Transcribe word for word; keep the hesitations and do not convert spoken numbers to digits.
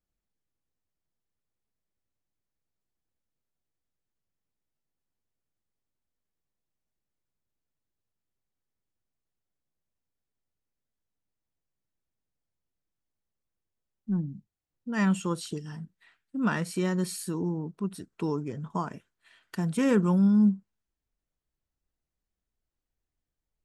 嗯，那样说起来，马来西亚的食物不止多元化，耶，感觉也融